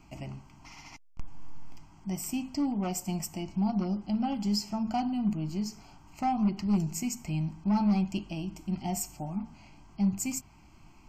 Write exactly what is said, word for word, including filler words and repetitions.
The C two resting state model emerges from cadmium bridges formed between cysteine one ninety-eight in S four and cysteine